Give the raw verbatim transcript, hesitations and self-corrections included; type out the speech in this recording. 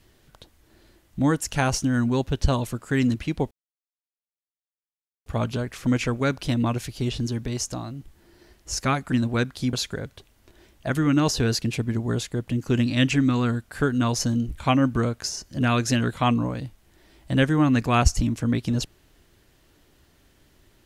Moritz Kastner and Will Patel for creating the Pupil project from which our webcam modifications are based on. Scott Green, the WebKey script. Everyone else who has contributed were script, including Andrew Miller, Kurt Nelson, Connor Brooks, and Alexander Conroy, and everyone on the Glass team for making this